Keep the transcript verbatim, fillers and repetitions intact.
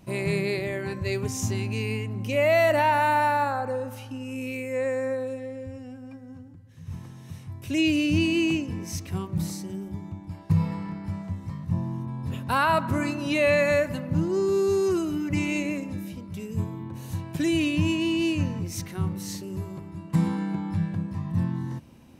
hair, and they were singing, "Get out of here. Please come soon. I'll bring you the moon if you do. Please come soon."